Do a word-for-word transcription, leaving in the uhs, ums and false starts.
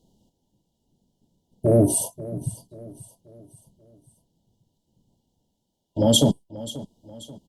Uf, uf, uf, uf, uf. Hermoso, hermoso, hermoso.